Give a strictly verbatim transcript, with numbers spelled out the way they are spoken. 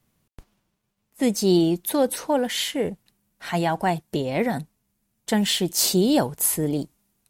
自己做错了事，还要怪别人，真是岂有此理！